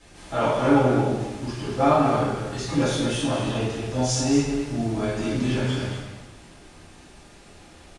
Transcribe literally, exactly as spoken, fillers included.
Alors, là où, où je te parle, est-ce que la solution a déjà été pensée ou a été déjà créée?